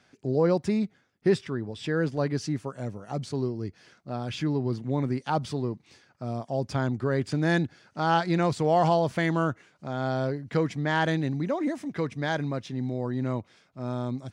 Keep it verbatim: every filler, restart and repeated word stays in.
Loyalty, history will share his legacy forever. Absolutely. Uh, Shula was one of the absolute uh, all-time greats. And then, uh, you know, so our Hall of Famer, uh, Coach Madden, and we don't hear from Coach Madden much anymore. You know, um, I